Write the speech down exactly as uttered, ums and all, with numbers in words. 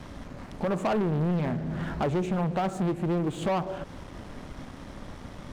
Quando eu falo em linha, a gente não está se referindo só